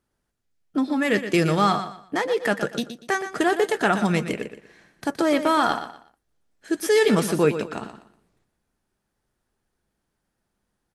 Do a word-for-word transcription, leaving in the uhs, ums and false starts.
の褒めるっていうのは、何かと一旦比べてから褒めてる。例えば、普通よりもすごいとか、